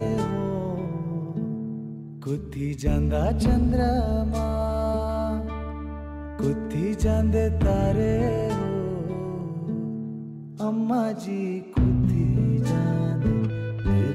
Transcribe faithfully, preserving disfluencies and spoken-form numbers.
कुत्थी जांदा चंद्रमा कुत्थी जांदे तारे हो अम्मा जी कुत्थी जांदे